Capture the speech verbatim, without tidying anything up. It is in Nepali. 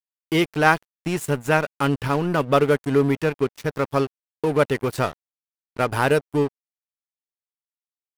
एक लाख तिस हजार अन्ठाउन्न वर्ग किलोमिटरको क्षेत्रफल ओगटेको छ र भारतको